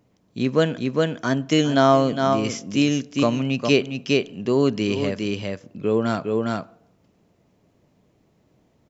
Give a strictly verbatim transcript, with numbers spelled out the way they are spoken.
Even even until now, now they still communicate, communicate though they have they have grown up grown up.